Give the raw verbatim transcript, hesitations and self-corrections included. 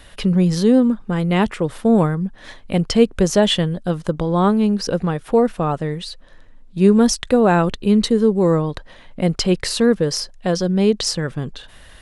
can resume my natural form and take possession of the belongings of my forefathers, you must go out into the world and take service as a maidservant.